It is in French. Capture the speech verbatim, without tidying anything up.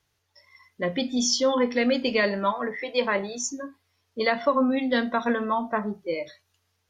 La pétition réclamait également le fédéralisme et la formule d'un parlement paritaire.